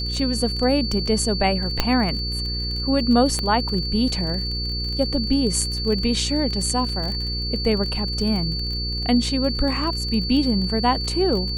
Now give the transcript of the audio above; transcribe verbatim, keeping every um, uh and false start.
She was afraid to disobey her parents, who would most likely beat her, yet the beasts would be sure to suffer if they were kept in, and she would perhaps be beaten for that too.